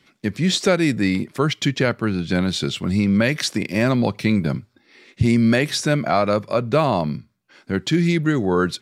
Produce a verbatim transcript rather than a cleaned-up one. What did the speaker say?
If you study the first two chapters of Genesis, when he makes the animal kingdom, he makes them out of Adam. There are two Hebrew words,